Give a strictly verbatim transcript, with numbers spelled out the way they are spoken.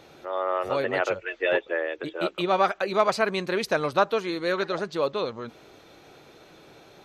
No, no, no Joder, tenía macho. referencia de ese, de ese dato. Iba a, iba a basar mi entrevista en los datos y veo que te los han chivado todos. Pues...